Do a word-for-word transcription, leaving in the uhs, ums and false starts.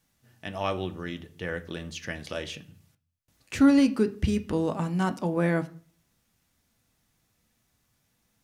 and I will read Derek Lin's translation. Truly good people are not aware of